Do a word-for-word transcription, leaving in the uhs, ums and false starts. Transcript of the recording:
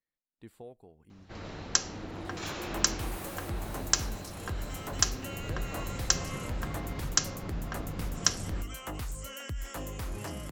Det foregår i...